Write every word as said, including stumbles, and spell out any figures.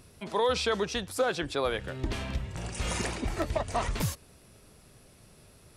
Проще обучить пса, чем человека.